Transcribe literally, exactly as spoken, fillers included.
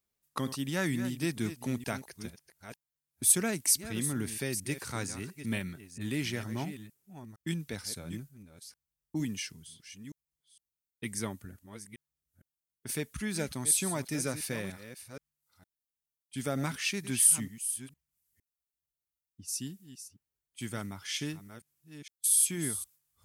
quand il y a une idée de contact. Cela exprime le fait d'écraser, même légèrement, une personne ou une chose. Exemple. Fais plus attention à tes affaires. Tu vas marcher dessus. Ici, tu vas marcher sur